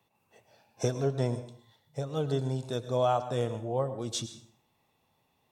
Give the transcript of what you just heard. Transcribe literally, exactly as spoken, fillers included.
Hitler didn't, Hitler didn't need to go out there and war, which he,